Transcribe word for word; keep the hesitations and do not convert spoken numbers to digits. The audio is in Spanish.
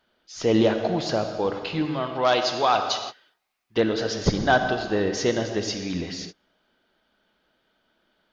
Se le acusa por Human Rights Watch de los asesinatos de decenas de civiles.